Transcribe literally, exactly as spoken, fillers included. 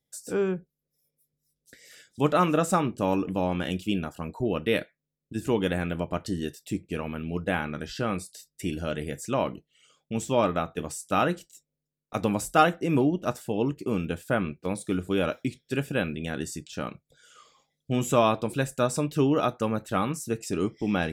Mm. Vårt andra samtal var med en kvinna från K D. Vi frågade henne vad partiet tycker om en modernare könstillhörighetslag. Hon svarade att det var starkt, att de var starkt emot att folk under femton skulle få göra yttre förändringar i sitt kön. Hon sa att de flesta som tror att de är trans växer upp och märker